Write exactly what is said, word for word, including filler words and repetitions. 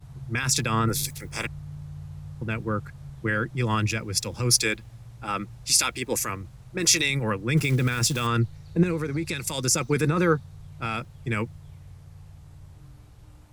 Mastodon, this is a competitive network where ElonJet was still hosted. Um, he stopped people from mentioning or linking to Mastodon. And then over the weekend followed this up with another, uh, you know,